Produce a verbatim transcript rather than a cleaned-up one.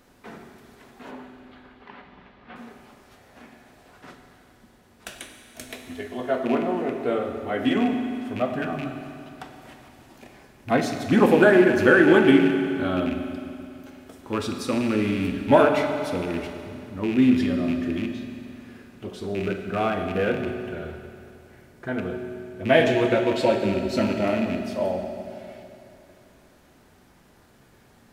You take a look out the window at uh, my view from up here. Nice, it's a beautiful day, it's very windy. Um, of course it's only March, so there's no leaves yet on the trees. Looks a little bit dry and dead, but uh, kind of a, imagine what that looks like in the summertime when it's all